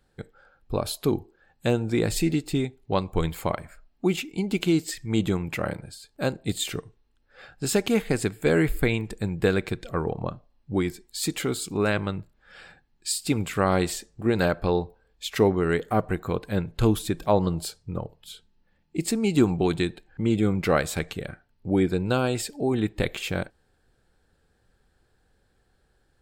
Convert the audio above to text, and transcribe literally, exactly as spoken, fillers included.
plus two, and the acidity one point five, which indicates medium dryness, and it's true. The sake has a very faint and delicate aroma, with citrus, lemon, steamed rice, green apple, strawberry, apricot, and toasted almonds notes. It's a medium-bodied, medium-dry sake, with a nice oily texture.